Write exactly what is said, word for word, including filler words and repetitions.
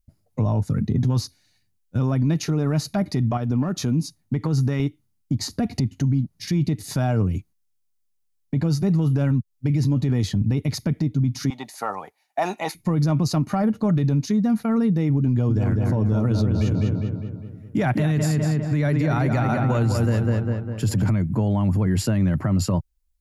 authority. It was uh, like naturally respected by the merchants because they expected to be treated fairly. Because that was their biggest motivation. They expected to be treated fairly. And if, for example, some private court didn't treat them fairly, they wouldn't go there, there for the resolution. Yeah, and it's, it's, it's the idea I got was that, that just to kind of go along with what you're saying there, Přemysl,